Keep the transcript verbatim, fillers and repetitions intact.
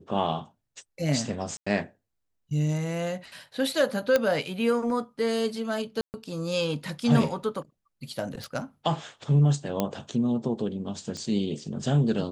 かしてえますね。え。へえ。そしたら、例えば、西表島行った時に、滝はい。の音とかってきたんですか？あ、撮りましたよ。滝の音を撮りましたし、そのジャングルの